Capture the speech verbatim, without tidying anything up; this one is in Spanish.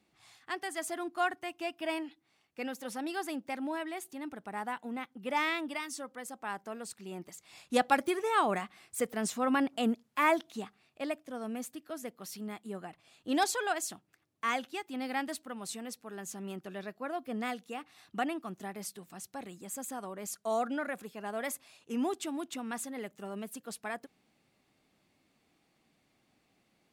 Antes de hacer un corte, ¿qué creen? Que nuestros amigos de Intermuebles tienen preparada una gran, gran sorpresa para todos los clientes. Y a partir de ahora se transforman en Alkia, electrodomésticos de cocina y hogar. Y no solo eso, Alkia tiene grandes promociones por lanzamiento. Les recuerdo que en Alkia van a encontrar estufas, parrillas, asadores, hornos, refrigeradores y mucho, mucho más en electrodomésticos para tu...